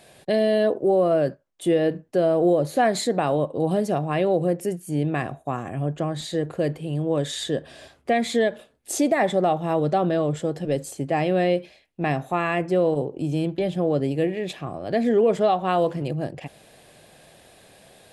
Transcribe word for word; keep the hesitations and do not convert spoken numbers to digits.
呃，我觉得我算是吧，我我很喜欢花，因为我会自己买花，然后装饰客厅、卧室。但是期待收到花，我倒没有说特别期待，因为买花就已经变成我的一个日常了。但是如果收到花，我肯定会很开心。